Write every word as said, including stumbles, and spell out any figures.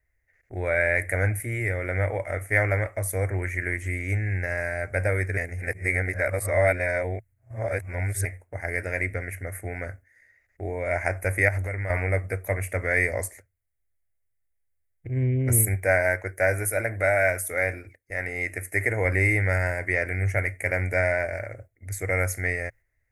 وكمان في علماء في علماء آثار وجيولوجيين آه، بدأوا يدرسوا يعني هناك جامد درسوا على حائط نمسك وحاجات غريبة مش مفهومة. وحتى في أحجار معمولة بدقة مش طبيعية أصلا. بس امم. أنت كنت عايز أسألك بقى سؤال، يعني تفتكر هو ليه ما بيعلنوش عن الكلام ده بصورة رسمية؟